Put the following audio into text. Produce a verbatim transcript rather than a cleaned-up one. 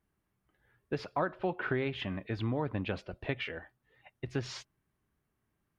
This artful creation is more than just a picture, it's a